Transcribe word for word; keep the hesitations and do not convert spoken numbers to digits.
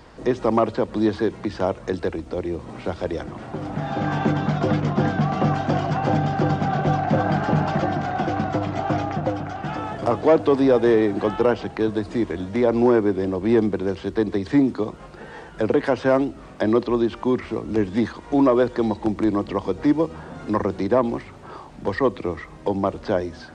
esta marcha pudiese pisar el territorio sahariano. Al cuarto día de encontrarse, que es decir, el día nueve de noviembre del setenta y cinco, el rey Hassan, en otro discurso, les dijo: una vez que hemos cumplido nuestro objetivo, nos retiramos, vosotros os marcháis.